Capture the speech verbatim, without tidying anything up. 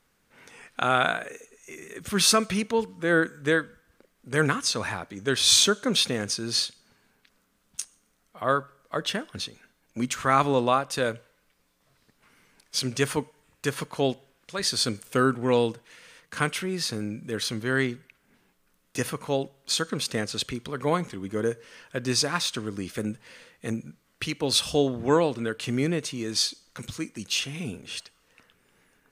Uh, for some people, they're, they're, they're not so happy. Their circumstances are, are challenging. We travel a lot to some diffi- difficult places, some third world countries, and there's some very difficult circumstances people are going through. We go to a disaster relief, and and people's whole world and their community is completely changed.